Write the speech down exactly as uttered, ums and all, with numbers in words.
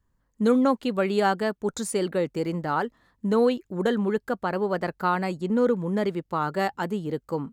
நுண்ணோக்கி வழியாக புற்று செல்கள் தெரிந்தால், நோய் உடல் முழுக்க பரவுவதற்கான இன்னொரு முன்னறிவிப்பாக அது இருக்கும்.